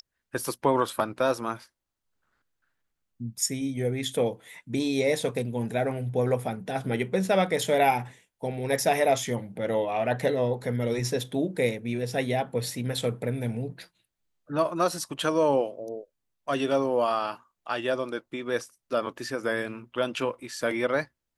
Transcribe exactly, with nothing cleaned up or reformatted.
estos pueblos fantasmas. Sí, yo he visto, vi eso, que encontraron un pueblo fantasma. Yo pensaba que eso era como una exageración, pero ahora que lo que me lo dices tú, que vives allá, pues sí me sorprende mucho. ¿No, no has escuchado o ha llegado a allá donde vives las noticias del rancho Izaguirre?